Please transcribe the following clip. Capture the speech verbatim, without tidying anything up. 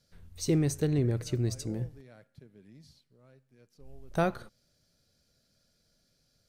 всеми остальными активностями. Так,